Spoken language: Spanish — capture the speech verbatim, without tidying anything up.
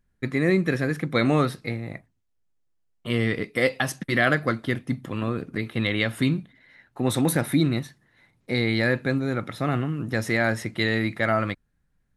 Lo que tiene de interesante es que podemos eh, eh, eh, aspirar a cualquier tipo, ¿no? de, de ingeniería afín. Como somos afines, eh, ya depende de la persona, ¿no? Ya sea se quiere dedicar a la mecánica